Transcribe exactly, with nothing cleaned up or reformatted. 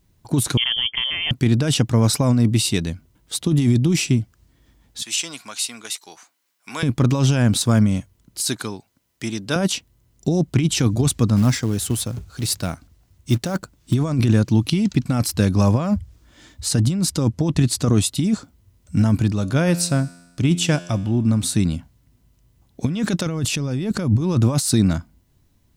Иркутского передача «Православные беседы». В студии ведущий священник Максим Гаськов. Мы продолжаем с вами цикл передач о притчах Господа нашего Иисуса Христа. Итак, Евангелие от Луки, пятнадцатая глава, с одиннадцатого по тридцать второй стих нам предлагается притча о блудном сыне. У некоторого человека было два сына.